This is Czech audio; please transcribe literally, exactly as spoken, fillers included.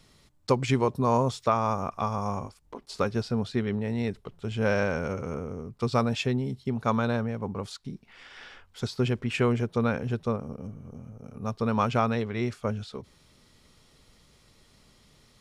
top životnost a, a v podstatě se musí vyměnit, protože to zanešení tím kamenem je obrovský. Přestože píšou, že, to ne, že to na to nemá žádný vliv a že jsou